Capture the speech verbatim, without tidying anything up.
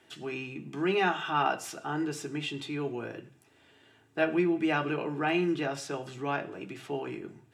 we bring our hearts under submission to your word, that we will be able to arrange ourselves rightly before you,